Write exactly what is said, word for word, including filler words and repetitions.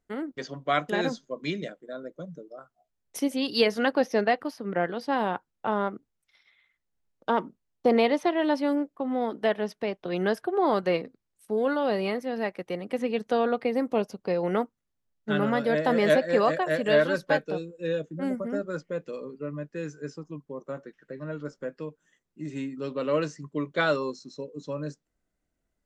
Mm, que son parte de claro. su familia, a final de cuentas, ¿va? Sí, sí, y es una cuestión de acostumbrarlos a, a, a tener esa relación como de respeto y no es como de full obediencia, o sea, que tienen que seguir todo lo que dicen, puesto que uno, Ah, uno no, no, mayor eh, también se eh, eh, eh, equivoca, eh, si no es es respeto, respeto. eh, al final de cuentas Ujú, es respeto, realmente es- eso es lo importante, que tengan el respeto y si los valores inculcados so- son,